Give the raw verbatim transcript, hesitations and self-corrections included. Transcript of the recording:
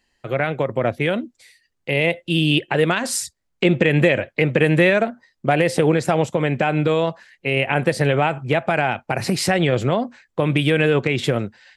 gran corporación eh, y además emprender, emprender, ¿vale? Según estábamos comentando eh, antes en el B A D, ya para, para seis años, ¿no? Con Beyond Education.